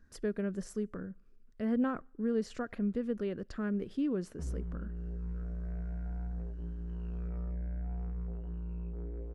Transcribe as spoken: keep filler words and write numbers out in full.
spoken of the sleeper. It had not really struck him vividly at the time that he was the sleeper.